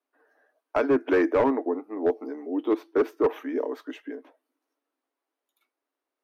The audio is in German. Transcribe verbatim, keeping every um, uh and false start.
Alle Playdown-Runden wurden im Modus Best of Three ausgespielt.